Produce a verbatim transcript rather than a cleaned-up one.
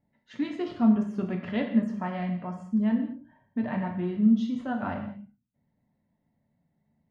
Schließlich kommt es zur Begräbnisfeier in Bosnien mit einer wilden Schießerei.